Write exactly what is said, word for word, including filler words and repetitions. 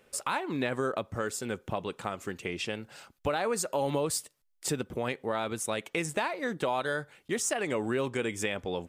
I'm never a person of public confrontation, but I was almost to the point where I was like, is that your daughter? You're setting a real good example of